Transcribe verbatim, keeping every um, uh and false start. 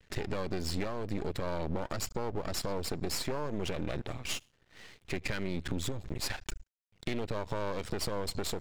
تعداد زیادی اتاق با اسباب و اساس بسیار مجلل داشت که کمی تو ذوق میزد. این اتاقها اختصاص به